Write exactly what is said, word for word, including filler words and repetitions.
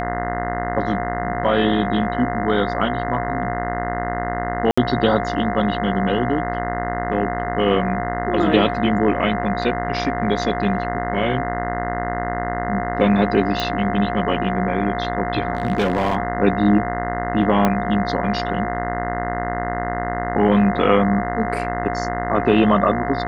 Also bei dem Typen, wo er es eigentlich machen wollte, der hat sich irgendwann nicht mehr gemeldet. Ich glaub, ähm, also Nein. der hatte dem wohl ein Konzept geschickt und das hat denen nicht gefallen. Und dann hat er sich irgendwie nicht mehr bei denen gemeldet. Ich glaube, die waren, der war, weil die, die waren ihm zu anstrengend. Und ähm, okay. jetzt hat er jemand anderes